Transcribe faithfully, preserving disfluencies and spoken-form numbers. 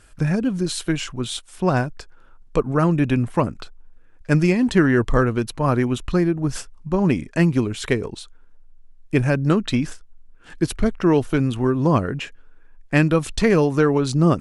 The head of this fish was flat, but rounded in front, and the anterior part of its body was plated with bony, angular scales. It had no teeth, its pectoral fins were large, and of tail there was none.